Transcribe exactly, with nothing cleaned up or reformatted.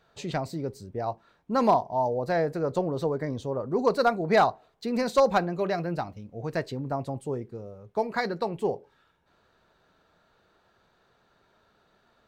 续强是一个指标。那么哦，我在这个中午的时候我也跟你说了，如果这档股票今天收盘能够亮灯涨停，我会在节目当中做一个公开的动作。